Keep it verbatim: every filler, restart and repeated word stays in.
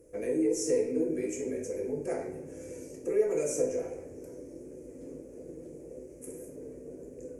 essendo invece in mezzo alle montagne. Proviamo ad assaggiare.